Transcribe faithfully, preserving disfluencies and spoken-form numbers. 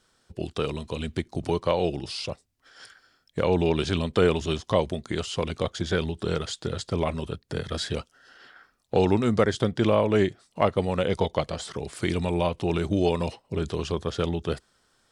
lopulta, jolloin olin pikkupoika Oulussa. Ja Oulu oli silloin teollisuuskaupunki, jossa oli kaksi sellutehdasta ja sitten lannoitetehdas. Ja Oulun ympäristön tila oli aikamoinen ekokatastrofi. Ilmanlaatu oli huono, oli toisaalta sellutehdas